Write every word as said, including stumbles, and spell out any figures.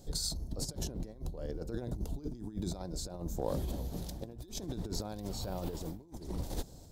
a section of gameplay that they're going to completely redesign the sound for. In addition to designing the sound as a movie,